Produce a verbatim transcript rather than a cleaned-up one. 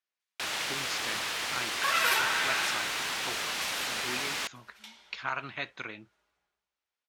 Bwnsted, Aic, Athletau, Bwlch, Ddwyieithog, Carnhedryn.